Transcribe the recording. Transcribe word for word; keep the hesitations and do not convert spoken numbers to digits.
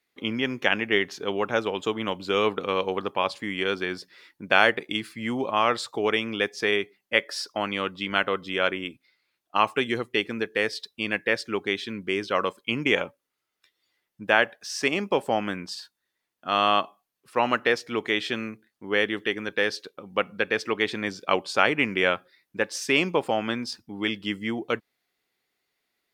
Indian candidates, uh, what has also been observed uh, over the past few years is that if you are scoring, let's say, X on your GMAT or G R E, after you have taken the test in a test location based out of India, that same performance uh, from a test location where you've taken the test, but the test location is outside India, that same performance will give you a